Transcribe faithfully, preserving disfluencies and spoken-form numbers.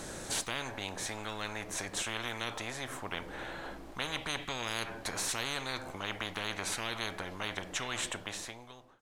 stand being single, and it's it's really not easy for them. Many people had a say in it. Maybe they decided, they made a choice to be single.